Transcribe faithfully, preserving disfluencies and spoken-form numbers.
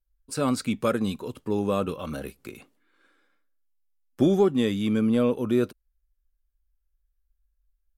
Oceánský parník odplouvá do Ameriky. Původně jím měl odjet